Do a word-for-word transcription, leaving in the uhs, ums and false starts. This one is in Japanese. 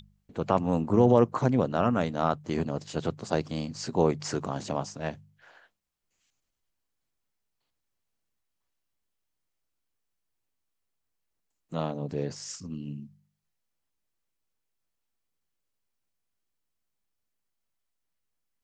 と多分グローバル化にはならないなっていうふうに私はちょっと最近すごい痛感してますね。なのです。うん。